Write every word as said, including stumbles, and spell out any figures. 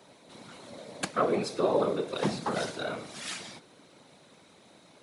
Probably gonna spill all over the place, but um,